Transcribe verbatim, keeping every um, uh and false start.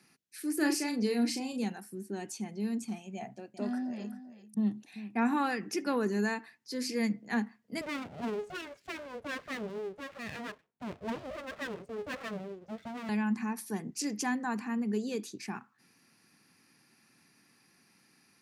肤色深你就用深一点的肤色，浅就用浅一点，都都可以。嗯，然后这个我觉得就是嗯，那个你在上面加汉明，你加汉啊。对，人体上的汉明素加汉明，就是为了让它粉质粘到它那个液体上。